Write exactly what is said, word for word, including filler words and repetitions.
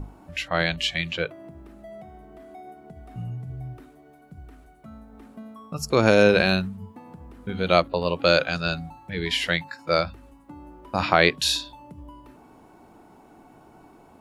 and try and change it. Let's go ahead and move it up a little bit and then maybe shrink the, the height.